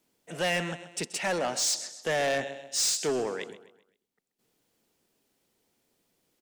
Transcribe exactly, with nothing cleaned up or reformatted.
them to tell us their story.